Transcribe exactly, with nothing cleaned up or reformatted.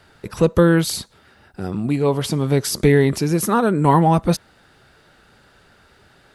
The Clippers. Um, we go over some of experiences. It's not a normal episode.